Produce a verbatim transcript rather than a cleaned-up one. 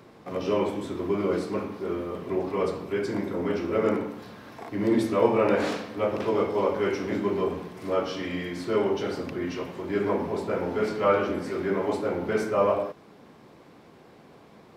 A nažalost tu se dogodila i smrt prvog hrvatskog predsjednika u međuvremenu i ministra obrane. Nakon toga kola kreću nizbrdo, znači sve ovo o čem sam pričao. Odjednom ostajemo bez kralježnice, odjednom ostajemo bez stava.